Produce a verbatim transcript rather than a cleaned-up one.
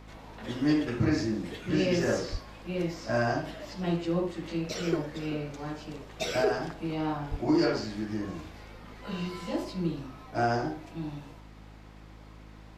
You mean the prison? prison yes. Cells? Yes. Uh, it's my job to take care of the watching. Uh, yeah. Who else is with him? It's just me. Uh, mm.